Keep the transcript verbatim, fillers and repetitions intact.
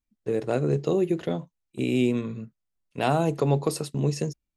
de verdad de todo, yo creo. Y mm, nada, hay como cosas muy sencillas.